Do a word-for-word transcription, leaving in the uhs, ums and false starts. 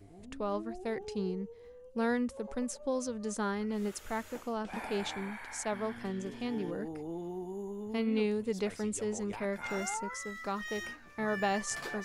twelve or thirteen, learned the principles of design and its practical application to several kinds of handiwork, and knew the differences and characteristics of Gothic, Arabesque, or